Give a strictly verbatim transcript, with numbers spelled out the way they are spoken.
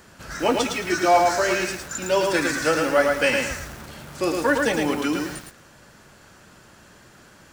Once you give your dog praise, he knows that he's done the right thing. So the first thing we'll do